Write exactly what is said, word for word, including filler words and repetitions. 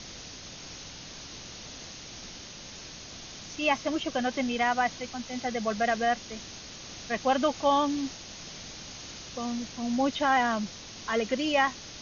Sí, hace mucho que no te miraba, estoy contenta de volver a verte. Recuerdo con, con, con mucha um, alegría